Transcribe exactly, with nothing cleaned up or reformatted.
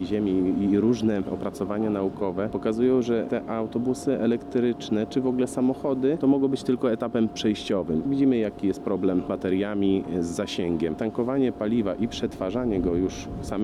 ziemi i różne opracowania naukowe pokazują, że te autobusy elektryczne, czy w ogóle samochody, to mogą być tylko etapem przejściowym. Widzimy, jaki jest problem z bateriami, z zasięgiem. Tankowanie paliwa i przetwarzanie go już samym